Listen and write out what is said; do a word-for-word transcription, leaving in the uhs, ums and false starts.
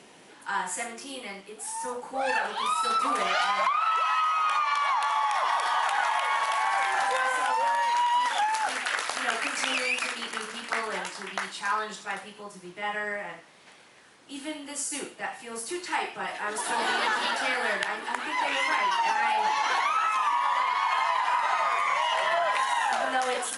uh, seventeen, and it's so cool that we can still do it. And you know, continuing to meet new people and to be challenged by people to be better. And even this suit that feels too tight, but I was told it needed to be tailored. I, I think they were right. And I, even though it's